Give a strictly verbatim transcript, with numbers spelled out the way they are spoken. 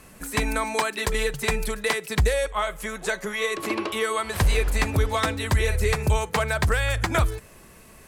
See no more debating today, today our future creating. Here when me stating, we want the rating. Hope and I pray, no